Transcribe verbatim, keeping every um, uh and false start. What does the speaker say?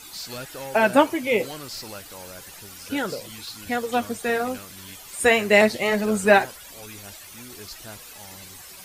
select all uh, that. Don't forget. Want to select all that because candles. Candles are for sale. Saint Angela's dot com. All you have to do is tap on